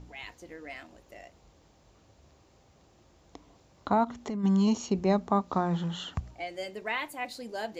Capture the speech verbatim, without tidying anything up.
wrapped it around with it. Как ты мне себя покажешь? And then the rats actually loved it.